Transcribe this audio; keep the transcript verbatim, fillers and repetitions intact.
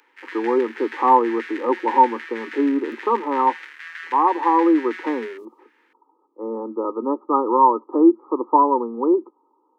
after William picked Holly with the Oklahoma Stampede, and somehow Bob Holly retains. And uh, the next Night Raw is taped for the following week.